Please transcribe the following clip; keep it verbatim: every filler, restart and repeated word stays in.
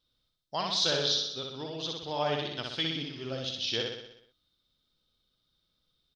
One says that rules applied in a feeding relationship